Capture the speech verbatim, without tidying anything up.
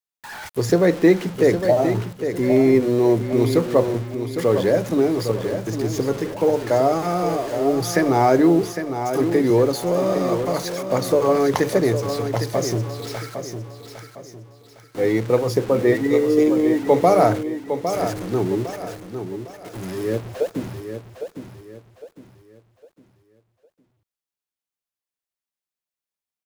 Você vai ter que pegar, ter que pegar e no, no seu próprio no seu projeto, né, no seu projeto, você vai ter que colocar um cenário, um cenário anterior à sua, à sua interferência, à sua participação. Aí para você poder comparar, comparar. Não, não, não, não. Aí é, aí é, aí é.